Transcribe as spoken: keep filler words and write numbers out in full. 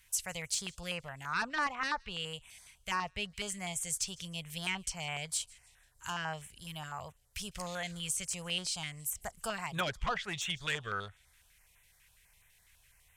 for their cheap labor. Now, I'm not happy that big business is taking advantage of, you know, people in these situations. But go ahead. No, it's partially cheap labor.